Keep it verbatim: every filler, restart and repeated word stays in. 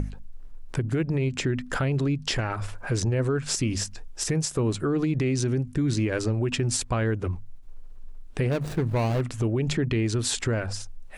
The good-natured, kindly chaff has never ceased since those early days of enthusiasm which inspired them. They have survived the winter days of stress